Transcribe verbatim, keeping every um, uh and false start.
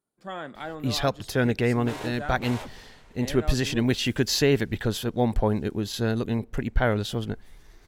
Prime, I don't know. He's helped to turn the game on it uh, back in into a position in which you could save it, because at one point it was uh, looking pretty perilous, wasn't it?